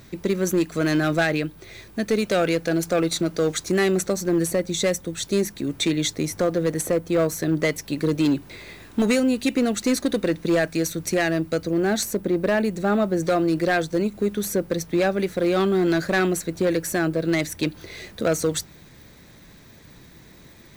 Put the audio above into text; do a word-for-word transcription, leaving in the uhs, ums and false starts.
При възникване на авария. На територията на Столичната община има сто седемдесет и шест общински училища и сто деветдесет и осем детски градини. Мобилни екипи на общинското предприятие «Социален патронаж» са прибрали двама бездомни граждани, които са престоявали в района на храма Свети Александър Невски. Това съобщи